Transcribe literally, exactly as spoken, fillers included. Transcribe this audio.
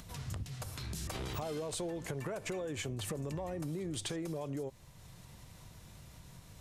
Hi Russell, congratulations from the Nine News team on your